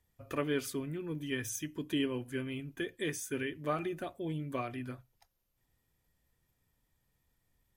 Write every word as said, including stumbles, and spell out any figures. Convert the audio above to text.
Attraverso ognuno di essi poteva, ovviamente, essere valida o invalida.